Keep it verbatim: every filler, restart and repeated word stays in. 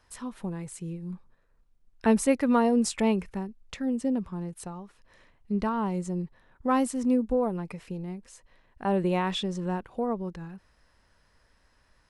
It's helpful when I see you. I'm sick of my own strength that turns in upon itself, and dies, and rises newborn like a phoenix, out of the ashes of that horrible death.